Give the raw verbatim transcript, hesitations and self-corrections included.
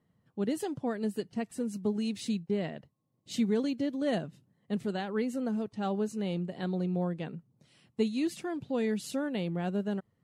What is important is that Texans believe she did. She really did live, and for that reason the hotel was named the Emily Morgan. They used her employer's surname rather than